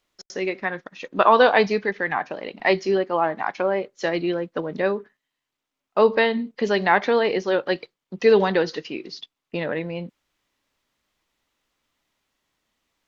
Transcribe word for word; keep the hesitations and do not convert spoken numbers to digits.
they get kind of frustrated. But although I do prefer natural lighting, I do like a lot of natural light. So I do like the window open because like natural light is li- like through the window is diffused. You know what I mean?